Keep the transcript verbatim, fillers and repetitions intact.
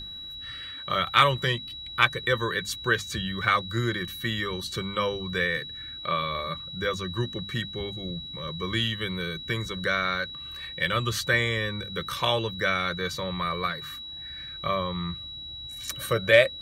Uh, I don't think I could ever express to you how good it feels to know that uh, there's a group of people who uh, believe in the things of God and understand the call of God that's on my life. Um, for that,